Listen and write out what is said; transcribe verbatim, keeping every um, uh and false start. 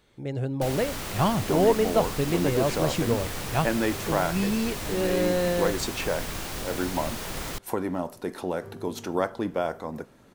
min hund Molly, ja. og min datter Linnea som er tjue år. Ja. And they track it. They write us a check every month for the amount that they collect. It goes directly back on the